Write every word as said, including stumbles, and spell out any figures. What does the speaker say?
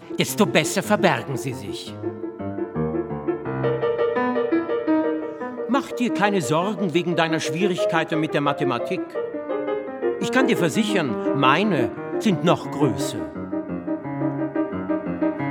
desto besser verbergen sie sich. Mach dir keine Sorgen wegen deiner Schwierigkeiten mit der Mathematik. Ich kann dir versichern, meine sind noch größer.